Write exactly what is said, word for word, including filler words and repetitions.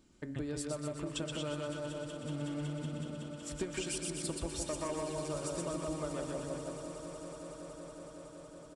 jakby jest dla mnie kluczem, że w tym wszystkim, co powstawało z tym albumem,